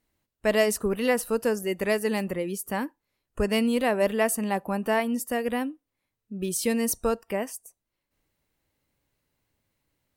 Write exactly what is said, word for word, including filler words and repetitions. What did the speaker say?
Para descubrir las fotos detrás de la entrevista, pueden ir a verlas en la cuenta Instagram Visiones Podcast.